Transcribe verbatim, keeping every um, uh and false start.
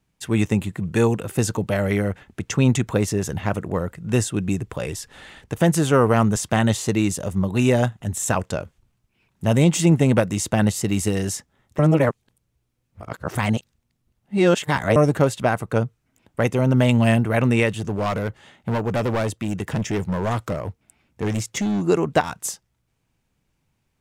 So where you think you could build a physical barrier between two places and have it work, this would be the place. The fences are around the Spanish cities of Melilla and Ceuta. Now, the interesting thing about these Spanish cities is they're on the coast of Africa, right there on the mainland, right on the edge of the water, in what would otherwise be the country of Morocco. There are these two little dots.